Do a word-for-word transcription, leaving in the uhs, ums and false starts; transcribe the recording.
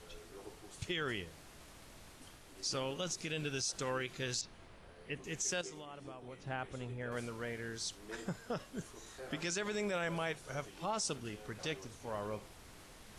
Period. So let's get into this story, because it, it says a lot about what's happening here in the Raiders. Because everything that I might have possibly predicted for our